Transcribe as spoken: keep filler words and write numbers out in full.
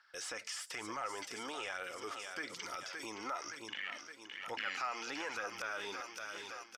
sex timmar, men inte mer av uppbyggnad innan. Och att handlingen där, där inne, där inne